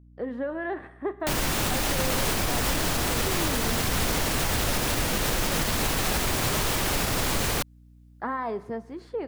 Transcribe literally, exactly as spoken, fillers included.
Juro? Ah, esse eu assisti